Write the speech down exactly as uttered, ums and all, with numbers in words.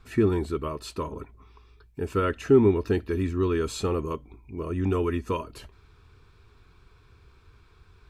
feelings about Stalin. In fact, Truman will think that he's really a son of a, well, you know what he thought.